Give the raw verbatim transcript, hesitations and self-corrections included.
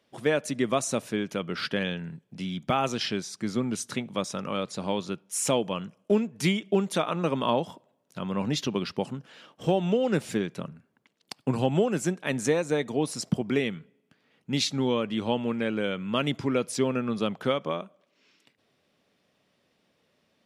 Hochwertige Wasserfilter bestellen, die basisches, gesundes Trinkwasser in euer Zuhause zaubern und die unter anderem auch, da haben wir noch nicht drüber gesprochen, Hormone filtern. Und Hormone sind ein sehr, sehr großes Problem. Nicht nur die hormonelle Manipulation in unserem Körper,